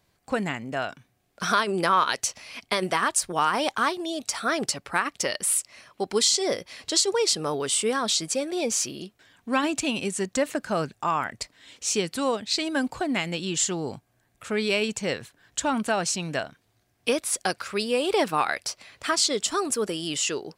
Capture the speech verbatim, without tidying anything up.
困难的。I'm not, and that's why I need time to practice. 我不是，这是为什么我需要时间练习。Writing is a difficult art. 写作是一门困难的艺术。Creative, 创造性的。It's a creative art. 它是创作的艺术。